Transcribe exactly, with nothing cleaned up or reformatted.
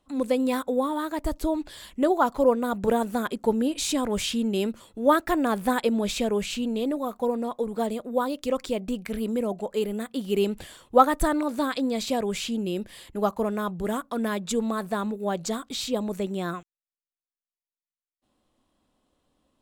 muthenya wa wagatatũ nĩ gũgakorwo na mbura thaa ikũmi cia rũcinĩ, wa kana thaa ĩmwe cia rũcinĩ nĩ gũgakorwo na ũrugarĩ wa gĩkĩro kĩa digrii mĩrongo ĩrĩ na igĩrĩ, wa gatano thaa inya cia rũcinĩ nĩ gũgakorwo na mbura ona njuma thaa mũgwanja cia mũthenya.